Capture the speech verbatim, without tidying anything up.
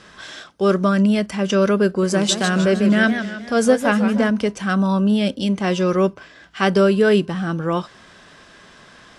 قربانی تجارب گذشتم ببینم، تازه فهمیدم که تمامی این تجارب هدایایی به همراه